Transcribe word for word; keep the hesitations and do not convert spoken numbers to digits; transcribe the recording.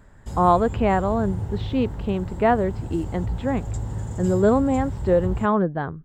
All the cattle and the sheep came together to eat and to drink, and the little man stood and counted them.